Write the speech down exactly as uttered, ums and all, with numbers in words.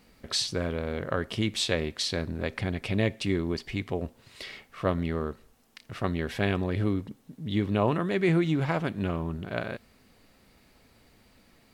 that uh, are keepsakes and that kind of connect you with people from your from your family who you've known or maybe who you haven't known. Uh,